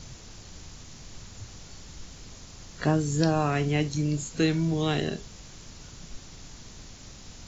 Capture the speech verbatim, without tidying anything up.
Казань, одиннадцатое мая.